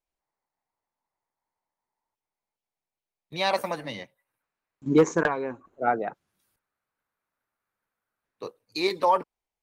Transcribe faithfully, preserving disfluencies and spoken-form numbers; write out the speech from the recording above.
नहीं आ रहा समझ में ये? यस सर, आ गया आ गया। तो ए डॉट